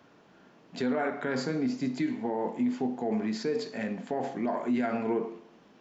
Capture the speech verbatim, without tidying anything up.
Gerald Crescent, Institute for Infocomm Research, and Fourth Lok Yang Road.